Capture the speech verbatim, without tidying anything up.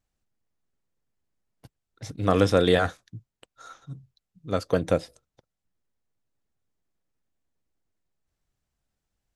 No le salía las cuentas.